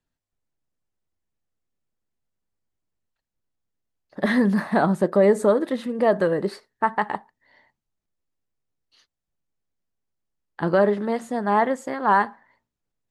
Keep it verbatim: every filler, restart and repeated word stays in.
Nossa, conheço outros Vingadores. Agora os mercenários, sei lá.